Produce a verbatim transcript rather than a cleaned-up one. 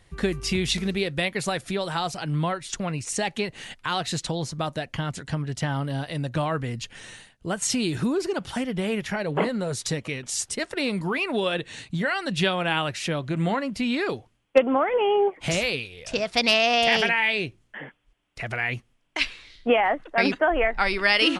Could too. She's going to be at Bankers Life Fieldhouse on March twenty-second. Alex just told us about that concert coming to town uh, in the garbage. Let's see, who's going to play today to try to win those tickets? Tiffany in Greenwood, you're on the Joe and Alex show. Good morning to you. Good morning. Hey. Tiffany. Tiffany. Tiffany. Yes, I'm you, still here. Are you ready?